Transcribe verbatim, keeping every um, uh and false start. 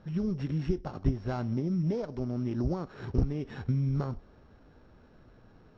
Lion dirigé par des ânes, mais merde, on en est loin, on est maintenant.